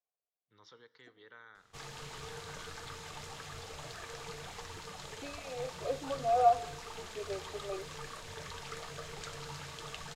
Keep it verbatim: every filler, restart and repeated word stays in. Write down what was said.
No sabía que hubiera... Sí, es, es muy nueva.